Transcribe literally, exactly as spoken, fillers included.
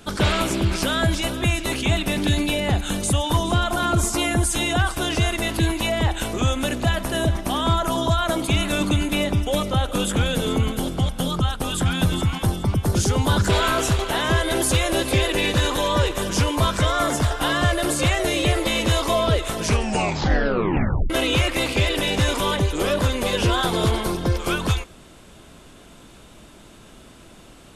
Жан жетпейді келбетіңе, сұлулардан сен сияқты жер бетінде. Өмір тәтті, аруларым тек өкінбе, бота көз күнім, бота көз күнім. Жұмбақ қыз, әнім сені тербейді ғой, жұмбақ қыз, әнім сені емдейді ғой, жұмбақ қыз. Өмір екі келмейді ғой, өкінбе жаным.